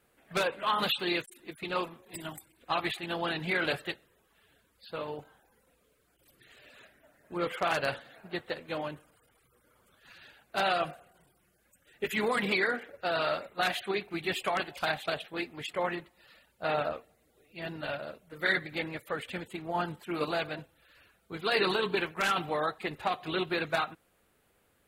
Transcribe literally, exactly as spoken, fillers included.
But honestly, if, if you know, you know, obviously no one in here left it. So we'll try to get that going. Uh, if you weren't here uh, last week, we just started the class last week. We started uh, in uh, the very beginning of First Timothy one through eleven. We've laid a little bit of groundwork and talked a little bit about